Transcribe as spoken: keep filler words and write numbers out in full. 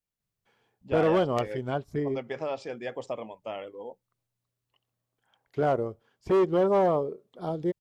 Ya, Pero ya, es bueno, al que final cuando sí, empiezas así el día cuesta remontar, ¿eh? Luego. claro. Sí, luego al día